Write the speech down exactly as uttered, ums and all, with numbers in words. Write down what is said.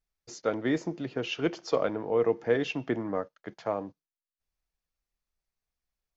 ist ein wesentlicher Schritt zu einem europäischen Binnenmarkt getan.